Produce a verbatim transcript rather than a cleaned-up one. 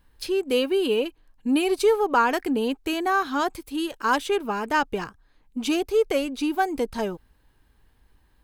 પછી દેવીએ નિર્જીવ બાળકને તેના હાથથી આશીર્વાદ આપ્યા જેથી તે જીવંત થયો.